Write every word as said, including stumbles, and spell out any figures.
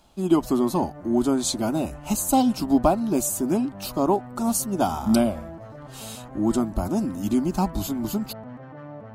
일이 없어져서 오전 시간에 햇살 주부반 레슨을 추가로 끊었습니다. 네. 오전반은 이름이 다 무슨 무슨